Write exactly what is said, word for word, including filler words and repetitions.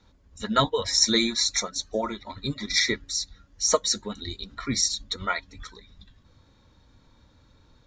The number of slaves transported on English ships subsequently increased dramatically.